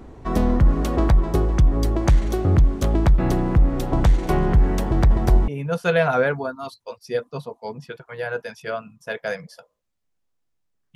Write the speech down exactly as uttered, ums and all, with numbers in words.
Y no suelen haber buenos conciertos o conciertos que me llaman la atención cerca de mi zona.